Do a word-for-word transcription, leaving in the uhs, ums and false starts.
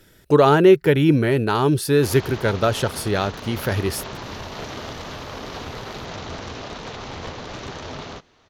قرآن کریم میں نام سے ذکر کردہ شخصیات کی فہرست